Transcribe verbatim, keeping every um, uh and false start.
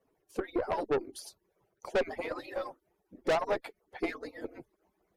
Three albums: Klimhalio, Dalek, Palion,